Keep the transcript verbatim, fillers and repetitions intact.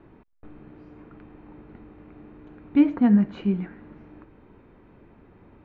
песня на чиле.